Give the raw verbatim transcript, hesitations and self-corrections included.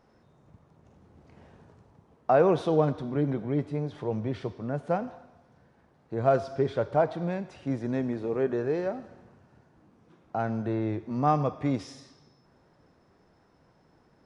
I also want to bring greetings from Bishop Nathan. He has special attachment. His name is already there. And uh, Mama Peace.